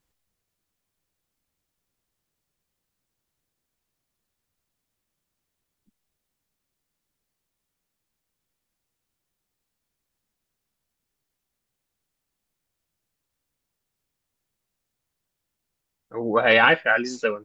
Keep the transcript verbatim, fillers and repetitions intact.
وهيعافي عليه الزمن.